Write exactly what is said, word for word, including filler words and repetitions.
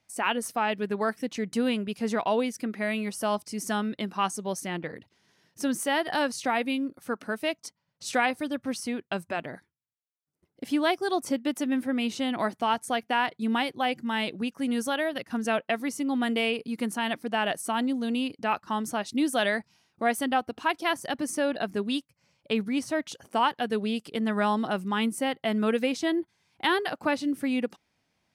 satisfied with the work that you're doing because you're always comparing yourself to some impossible standard. So instead of striving for perfect, strive for the pursuit of better. If you like little tidbits of information or thoughts like that, you might like my weekly newsletter that comes out every single Monday. You can sign up for that at sonyalooney.com slash newsletter, where I send out the podcast episode of the week, a research thought of the week in the realm of mindset and motivation, and a question for you to